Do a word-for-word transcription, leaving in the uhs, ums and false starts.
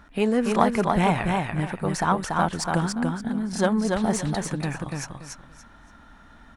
He lives, he like, lives a like a bear, never goes out without his gun, gun and is only pleasant to the girls.